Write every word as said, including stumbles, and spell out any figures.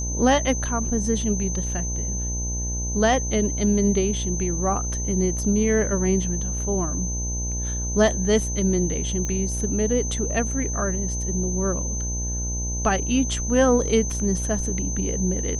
Let a composition be defective. Let an emendation be wrought in its mere arrangement of form. Let this emendation be submitted to every artist in the world. By each will its necessity be admitted,